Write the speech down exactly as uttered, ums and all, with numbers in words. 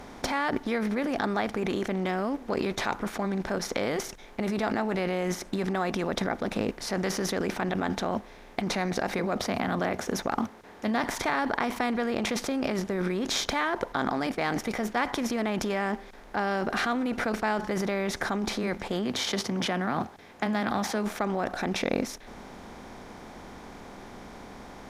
tab, you're really unlikely to even know what your top performing post is. And if you don't know what it is, you have no idea what to replicate. So this is really fundamental in terms of your website analytics as well. The next tab I find really interesting is the Reach tab on OnlyFans, because that gives you an idea of how many profile visitors come to your page just in general, and then also from what countries.